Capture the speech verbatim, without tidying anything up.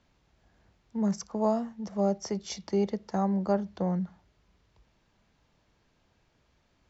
москва двадцать четыре там гордон